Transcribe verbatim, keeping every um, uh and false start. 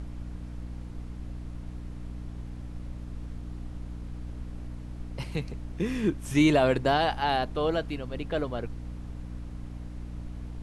Sí, la verdad, a toda Latinoamérica lo marcó.